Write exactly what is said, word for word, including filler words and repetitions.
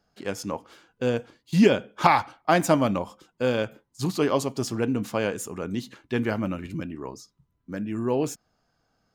erst noch. Äh, hier, ha, eins haben wir noch. Äh, sucht euch aus, ob das Random Fire ist oder nicht, denn wir haben ja noch nicht Mandy Rose. Mandy Rose